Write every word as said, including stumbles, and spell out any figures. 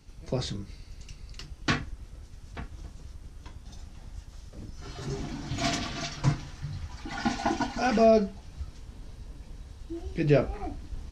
Flush them. Hi, bug. Good job.